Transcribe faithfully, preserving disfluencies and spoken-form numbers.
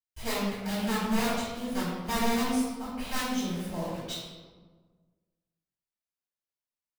think I have not even balanced occasion for it.